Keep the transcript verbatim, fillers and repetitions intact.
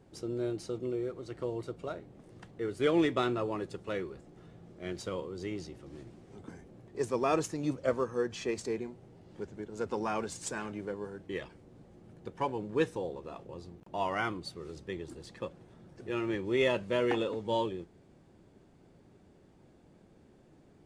And then suddenly it was a call to play. It was the only band I wanted to play with, and so it was easy for me. Okay. Is the loudest thing you've ever heard Shea Stadium with the Beatles? Is that the loudest sound you've ever heard? Yeah. The problem with all of that was our amps were as big as this cup. You know what I mean? We had very little volume.